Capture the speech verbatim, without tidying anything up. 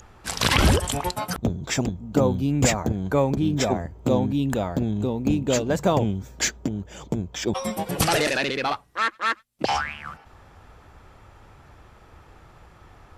Go Gengar, go Gengar, go Gengar, go Gengar, let's go.